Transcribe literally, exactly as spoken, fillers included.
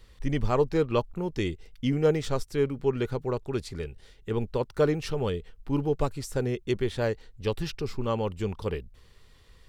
তিনি ভারতের লক্ষ্ণৌতে ইউনানী শাস্ত্রের উপর লেখাপড়া করেছিলেন এবং তৎকালীন সময়ে পূর্ব পাকিস্তানে এ পেশায় যথেষ্ট সুনাম অর্জন করেন